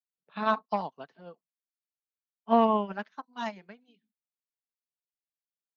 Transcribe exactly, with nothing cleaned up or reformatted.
ภาพออกแล้วเธอ เออ แล้วทำไมไม่มี